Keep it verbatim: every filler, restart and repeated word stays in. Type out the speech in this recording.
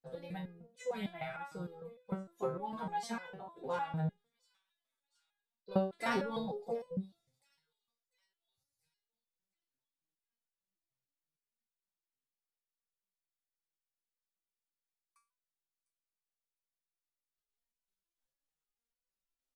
ตัวนี้มันช่วยยังไงคะคือผลร่วงธรรมชาติหรอว่ามันลดการร่วงของผล